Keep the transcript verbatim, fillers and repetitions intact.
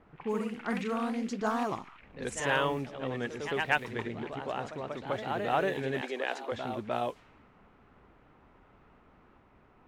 recording are drawn into dialogue. The sound element is so captivating that people ask lots of questions about it, and then they begin to ask questions about